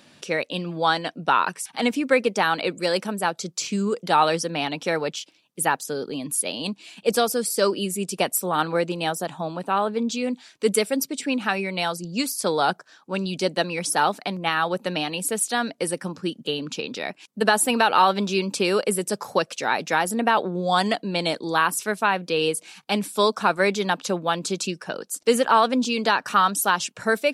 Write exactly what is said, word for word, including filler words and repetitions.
in one box. And if you break it down, it really comes out to two dollars a manicure, which is absolutely insane. It's also so easy to get salon-worthy nails at home with Olive and June. The difference between how your nails used to look when you did them yourself and now with the Mani system is a complete game changer. The best thing about Olive and June too is it's a quick dry. Dries in about one minute, lasts for five days, and full coverage in up to one to two coats. Visit oliveandjune.com slash perfect